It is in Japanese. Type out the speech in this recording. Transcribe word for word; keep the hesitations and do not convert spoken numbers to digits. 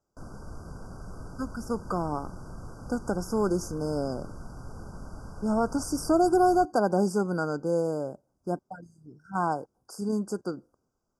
そっかそっか。だったらそうですね。いや、私それぐらいだったら大丈夫なので、やっぱり、はい、釣りにちょっと